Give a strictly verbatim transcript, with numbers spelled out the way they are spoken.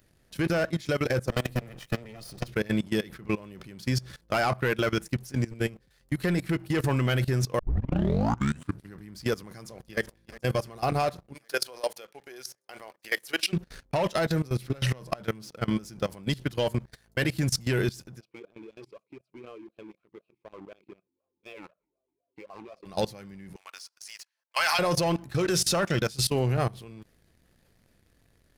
Twitter, each level adds a mannequin which can be used to display any gear equipable on your P M Cs. Drei Upgrade-Levels gibt es in diesem Ding. You can equip gear from the mannequins or equip your P M C, also man kann es auch direkt, was man anhat und das, was auf der Puppe ist, einfach direkt switchen. Pouch-Items, also Flashlight-Items ähm, sind davon nicht betroffen. Mannequins Gear ist Display on the eyes of kids. We know you can equip it from right here. There. Hier haben wir so ein Auswahlmenü, wo man das sieht. Neue Hideout Zone, Cultist Circle, das ist so, ja, so ein